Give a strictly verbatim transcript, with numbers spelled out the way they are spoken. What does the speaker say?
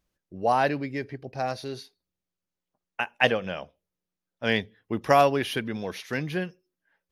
Why do we give people passes? I, I don't know. I mean, we probably should be more stringent,